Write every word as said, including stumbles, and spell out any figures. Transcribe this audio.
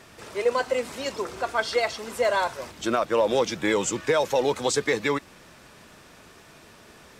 Ele é um atrevido, um cafajeste, um miserável. Diná, pelo amor de Deus, o Theo falou que você perdeu...